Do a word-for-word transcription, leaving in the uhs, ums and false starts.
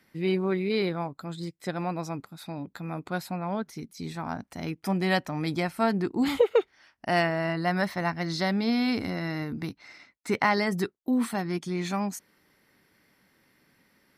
Je vais évoluer et bon, quand je dis que t'es vraiment dans un poisson, comme un poisson dans l'eau, t'es, t'es genre, t'es avec ton délai, ton mégaphone de ouf. Euh, la meuf, elle arrête jamais. Euh, mais t'es à l'aise de ouf avec les gens.